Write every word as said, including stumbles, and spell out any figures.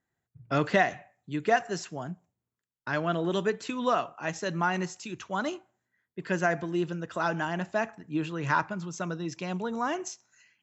Okay, you get this one. I went a little bit too low. I said minus two twenty because I believe in the cloud nine effect that usually happens with some of these gambling lines.